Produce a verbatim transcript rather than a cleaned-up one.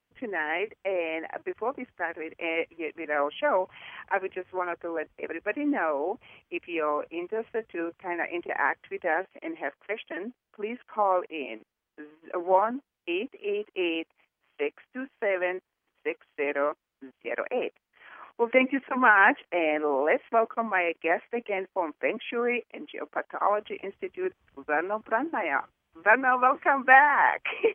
tonight. And before we start with, uh, with our show, I would just wanted to let everybody know, if you're interested to kind of interact with us and have questions, please call in one eight eight eight, six two seven, six zero zero eight. Well, thank you so much, and let's welcome my guest again from Feng Shui and Geopathology Institute, Werner Brandmeier. Werner, welcome back.